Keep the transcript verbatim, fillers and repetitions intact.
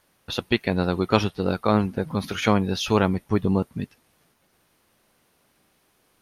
Saab pikendada, kui kasutada kandekonstruktsioonides suuremaid puidumõõtmeid.